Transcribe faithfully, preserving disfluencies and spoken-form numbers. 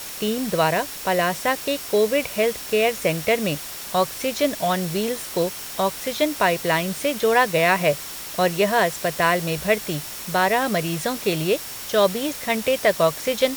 team द्वारा पलासा के Covid health care centre में ऑक्सीजन ऑन व्हील्स को ऑक्सीजन पाइपलाइन से जोड़ा गया है और यह अस्पताल में भर्ती बारह मरीजों के लिए चौबीस घंटे तक ऑक्सीजन